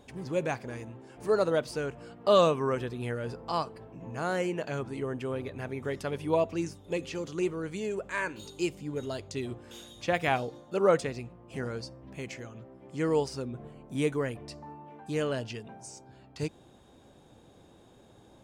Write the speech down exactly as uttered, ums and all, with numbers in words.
which means we're back again for another episode of Rotating Heroes Arc nine. I hope that you're enjoying it and having a great time. If you are, please make sure to leave a review, and if you would like to, check out the Rotating Heroes Patreon. You're awesome, you're great, you're legends. Take